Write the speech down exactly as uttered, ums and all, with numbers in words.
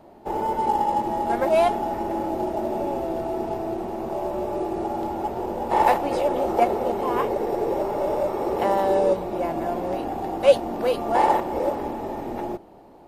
Hammerhand? Ugly's from his destiny path? Uh, yeah, no, wait. Wait, wait, what?